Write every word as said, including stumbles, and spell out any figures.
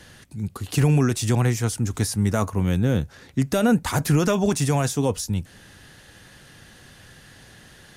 그 기록물로 지정을 해 주셨으면 좋겠습니다. 그러면은 일단은 다 들여다보고 지정할 수가 없으니까.